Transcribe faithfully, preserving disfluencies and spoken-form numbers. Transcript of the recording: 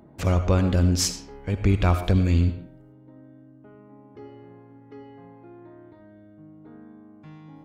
for abundance. Repeat after me.